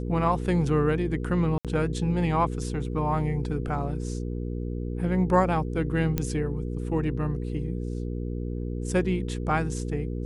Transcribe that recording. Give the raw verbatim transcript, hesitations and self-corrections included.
When all things were ready, the criminal judge and many officers belonging to the palace, having brought out the Grand Vizier with the forty Bermukkees, set each by the stakes,